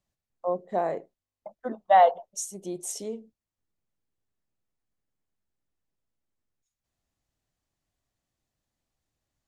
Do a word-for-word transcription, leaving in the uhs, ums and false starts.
Ok. E tu li vedi questi tizi?